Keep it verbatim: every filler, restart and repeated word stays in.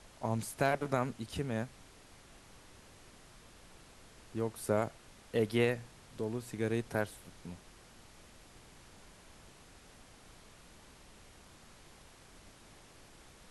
Amsterdam iki mi? Yoksa Ege dolu sigarayı ters tut mu?